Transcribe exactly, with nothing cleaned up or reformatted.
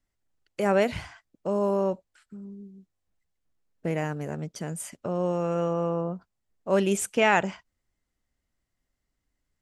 Eh, A ver, o... mm, espérame, dame chance. O... Olisquear.